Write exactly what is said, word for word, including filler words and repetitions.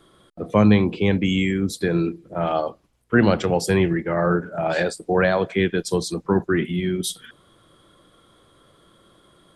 The funding can be used in uh, pretty much almost any regard uh, as the board allocated it, so it's an appropriate use.